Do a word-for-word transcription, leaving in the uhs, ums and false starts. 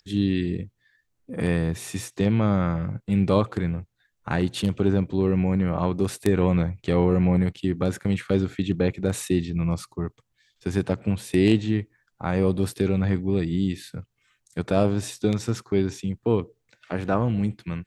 de é, sistema endócrino. Aí tinha, por exemplo, o hormônio aldosterona, que é o hormônio que basicamente faz o feedback da sede no nosso corpo. Se você tá com sede, aí a aldosterona regula isso. Eu tava assistindo essas coisas assim, pô, ajudava muito, mano.